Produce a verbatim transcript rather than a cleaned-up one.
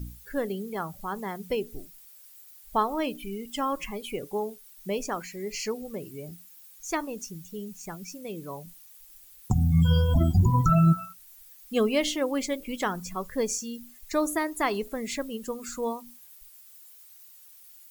克林两华男被捕。环卫局招铲雪工，每小时十五美元。下面请听详细内容。纽约市卫生局长乔克西周三在一份声明中说，